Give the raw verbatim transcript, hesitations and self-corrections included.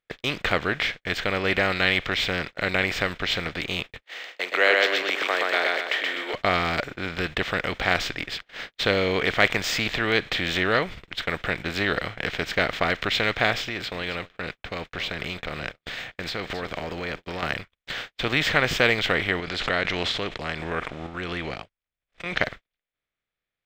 ink coverage. It's going to lay down ninety percent or ninety-seven percent of the ink and gradually decline back to uh, the different opacities. So if I can see through it to zero, it's going to print to zero. If it's got five percent opacity, it's only going to print twelve percent ink on it, and so forth all the way up the line. So these kind of settings right here with this gradual slope line work really well. Okay.